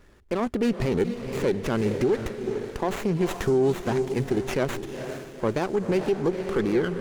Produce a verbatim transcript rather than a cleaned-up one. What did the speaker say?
"It ought to be painted," said Johnny Dooit, tossing his tools back into the chest, "for that would make it look prettier